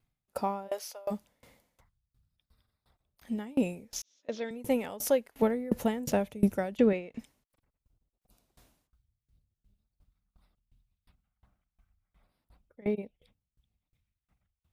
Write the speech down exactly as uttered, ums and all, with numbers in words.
cause, so nice. Is there anything else? Like, what are your plans after you graduate? Great.